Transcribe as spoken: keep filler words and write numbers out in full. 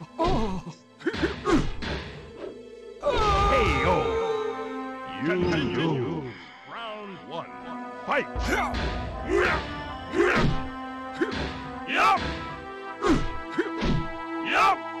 Oh. Hey, yo. You, you. Round one. Fight. Yup. Yup.